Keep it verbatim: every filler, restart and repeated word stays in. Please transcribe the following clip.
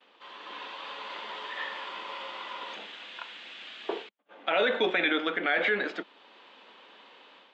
Another cool thing to do with liquid nitrogen is to